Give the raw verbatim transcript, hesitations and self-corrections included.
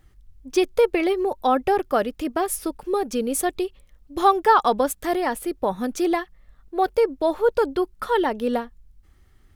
ଯେତେବେଳେ ମୁଁ ଅର୍ଡର କରିଥିବା ସୂକ୍ଷ୍ମ ଜିନିଷଟି ଭଙ୍ଗା ଅବସ୍ଥାରେ ଆସି ପହଞ୍ଚିଲା, ମୋତେ ବହୁତ ଦୁଃଖ ଲାଗିଲା।